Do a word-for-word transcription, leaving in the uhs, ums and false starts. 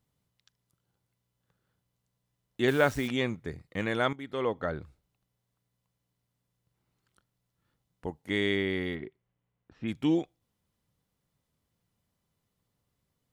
Y es la siguiente, en el ámbito local. Porque si tú